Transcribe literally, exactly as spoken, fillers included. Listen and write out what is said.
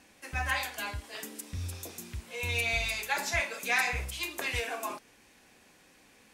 Gadają nad tym. Dlaczego? Ja, kim byli Romowie?